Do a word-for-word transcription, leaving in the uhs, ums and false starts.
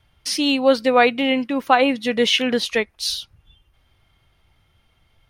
See was divided into five judicial districts.